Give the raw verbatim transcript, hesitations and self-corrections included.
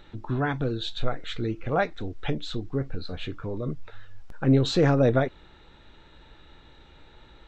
grabbers to actually collect, or pencil grippers I should call them, and you'll see how they've actually